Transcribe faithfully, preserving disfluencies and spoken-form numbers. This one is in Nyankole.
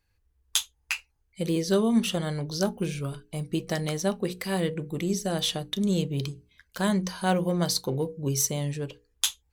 Erizooba omushana niguza kujwa empeta neeza kuhika ahari diguri za ashatu n'ibiri kandi tihariho masiko g'okugwisa enjura.